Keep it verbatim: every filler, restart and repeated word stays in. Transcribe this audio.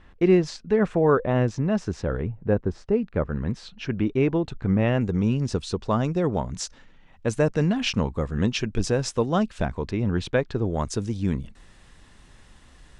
It is, therefore, as necessary that the state governments should be able to command the means of supplying their wants, as that the national government should possess the like faculty in respect to the wants of the Union.